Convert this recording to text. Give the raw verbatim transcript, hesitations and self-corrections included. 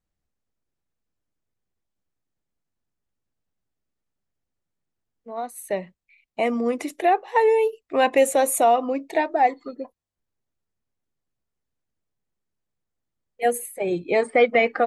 Nossa, é muito trabalho, hein? Pra uma pessoa só, muito trabalho. Porque eu sei, eu sei bem